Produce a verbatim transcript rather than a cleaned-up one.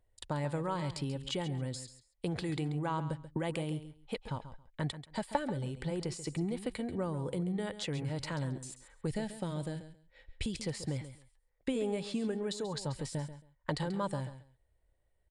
by a variety of genres, including rub, reggae, hip-hop, and her family played a significant role in nurturing her talents, with her father, Peter Smith, being a human resource officer, and her mother,